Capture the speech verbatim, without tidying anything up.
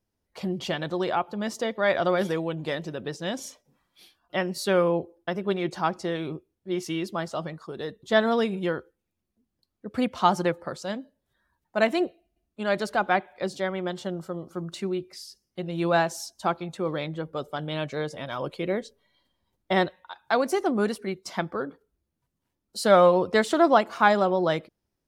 congenitally optimistic, right? Otherwise they wouldn't get into the business. And so I think when you talk to V Cs, myself included, generally you're you're a pretty positive person. But I think, you know, I just got back, as Jeremy mentioned, from from two weeks in the U S talking to a range of both fund managers and allocators. And I would say the mood is pretty tempered. So there's sort of like high level, like